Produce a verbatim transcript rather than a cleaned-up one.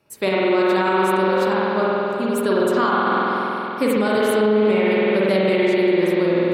His family, while John was still a child, well, he was still a toddler. His mother still remarried, but that marriage ended as well.